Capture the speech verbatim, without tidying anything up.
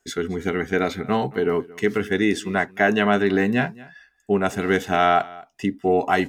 sois muy cerveceras o no, pero ¿qué preferís? ¿Una caña madrileña? ¿Una cerveza tipo I